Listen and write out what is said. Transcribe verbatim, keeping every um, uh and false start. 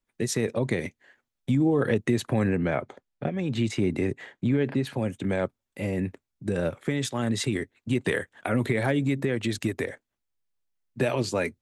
They said, okay, you are at this point in the map. I mean, G T A did. You're at this point of the map, and the finish line is here. Get there. I don't care how you get there, just get there. That was like